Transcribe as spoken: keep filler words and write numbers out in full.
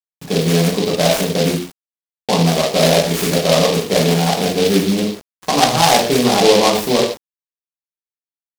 történelmi kutatásban pedig pont megadta a lehetőséget arra, hogy kelljen átrendeződni. Ha már há er témáról van szó,